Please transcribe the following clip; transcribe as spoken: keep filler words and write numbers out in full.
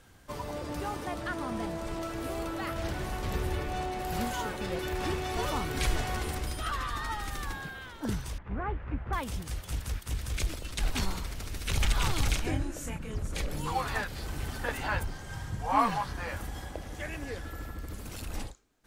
Don't let up on them. Move back. You should be a quick performance. Right beside you. Ten seconds. Cool heads. Steady hands. We're almost there. Get in here.